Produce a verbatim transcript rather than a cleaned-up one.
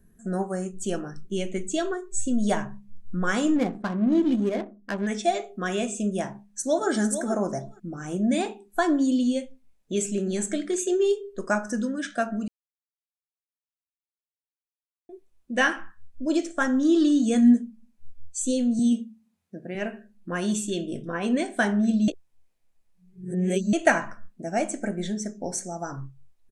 новая тема. И эта тема – семья. Meine Familie означает «моя семья». Слово женского рода. Meine Familie. Если несколько семей, то как ты думаешь, как будет? Да, будет Familien. Семьи. Например, мои семьи. Meine Familie. Итак, давайте пробежимся по словам.